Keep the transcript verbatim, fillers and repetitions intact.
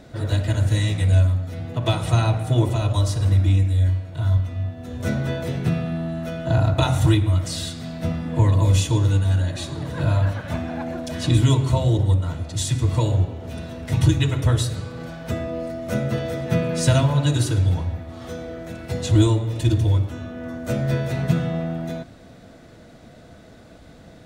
or that kind of thing, and uh, about five, four or five months into me being there, um, uh, about three months, or, or shorter than that actually. Uh, she was real cold one night, just super cold, completely different person. She said, "I don't want to do this anymore." It's real to the point.